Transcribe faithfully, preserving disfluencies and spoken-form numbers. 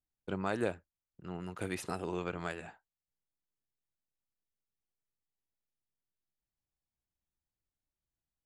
Vermelha? Nu- Nunca vi nada de lua vermelha.